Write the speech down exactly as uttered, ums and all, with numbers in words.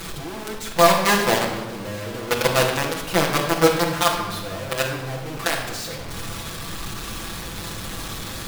who were twelve years old there, the widow by the name of Kimber, who lived in Hopkinsville and had been practicing.